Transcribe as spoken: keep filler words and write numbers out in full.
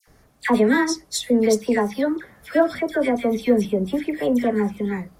Además, su investigación fue objeto de atención científica internacional.